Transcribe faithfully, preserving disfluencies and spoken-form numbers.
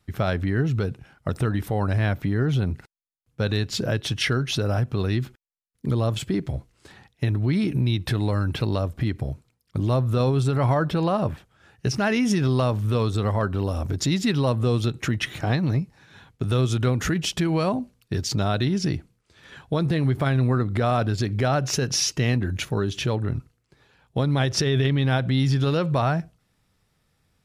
thirty-five years, but or thirty-four and a half years, and but it's it's a church that I believe loves people, and we need to learn to love people, love those that are hard to love. It's not easy to love those that are hard to love. It's easy to love those that treat you kindly, but those that don't treat you too well, it's not easy. One thing we find in the Word of God is that God sets standards for His children. One might say they may not be easy to live by.